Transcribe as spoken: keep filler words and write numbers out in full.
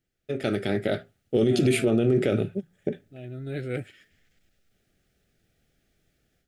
Kanı kanka. on iki Ha, düşmanlarının kanı. aynen öyle.